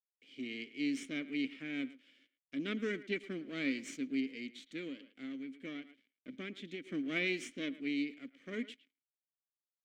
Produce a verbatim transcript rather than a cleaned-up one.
here is that we have a number of different ways that we each do it. Uh, we've got a bunch of different ways that we approach